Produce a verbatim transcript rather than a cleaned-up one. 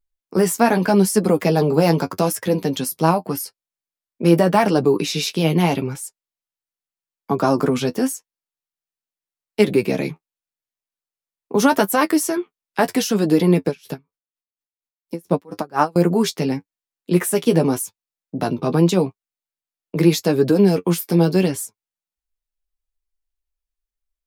Laisva ranka nusibraukia lengvai ant kaktos krintančius plaukus, veide dar labiau išiškėja nerimas. O gal graužatis? Irgi gerai. Užuot atsakiusi, atkišu vidurinį pirštą. Jis papurto galvą ir gūžteli, lyg sakydamas, bent pabandžiau. Grįžta vidun ir užstumia duris.